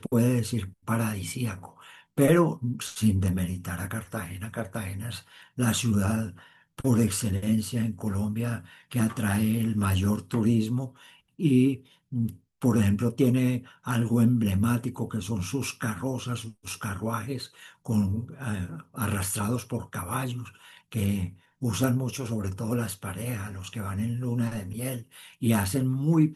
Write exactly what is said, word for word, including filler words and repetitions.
puede decir paradisíaco, pero sin demeritar a Cartagena. Cartagena es la ciudad por excelencia en Colombia que atrae el mayor turismo y, mm, por ejemplo, tiene algo emblemático que son sus carrozas, sus carruajes con, eh, arrastrados por caballos que usan mucho, sobre todo las parejas, los que van en luna de miel y hacen muy